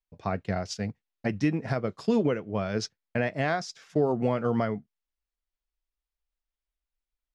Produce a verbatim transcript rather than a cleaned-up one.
podcasting. I didn't have a clue what it was. And I asked for one, or my